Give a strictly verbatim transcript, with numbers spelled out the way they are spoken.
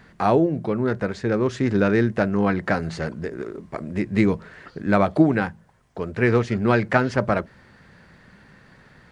aún con una tercera dosis la Delta no alcanza. De, de, digo, la vacuna con tres dosis no alcanza para